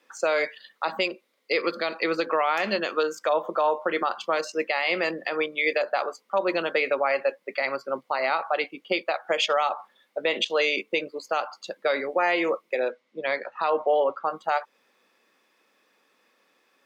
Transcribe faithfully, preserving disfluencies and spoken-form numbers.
So I think it was going, it was a grind, and it was goal for goal pretty much most of the game, and, and we knew that that was probably going to be the way that the game was going to play out. But if you keep that pressure up, eventually things will start to go your way. You'll get a, you know, a held ball, a contact.